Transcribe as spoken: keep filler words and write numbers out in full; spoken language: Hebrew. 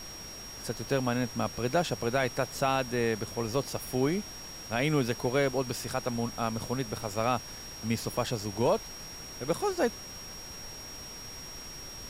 קצת יותר מעניינת מהפרידה, שהפרידה הייתה צעד בכל זאת צפוי. ראינו את זה קורה עוד בשיחת המכונית בחזרה מסופש הזוגות, ובכל זאת